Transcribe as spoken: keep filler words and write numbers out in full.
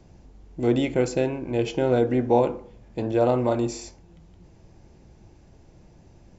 Verde Crescent National Library Board and Jalan Manis